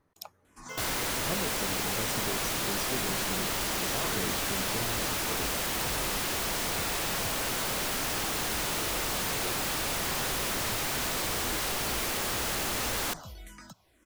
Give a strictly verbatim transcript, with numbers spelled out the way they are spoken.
Hamilton investigates the investigation is outraged when James is killed.